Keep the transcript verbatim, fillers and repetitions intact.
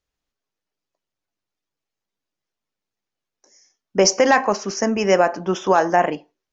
Bestelako Zuzenbide bat duzu aldarri.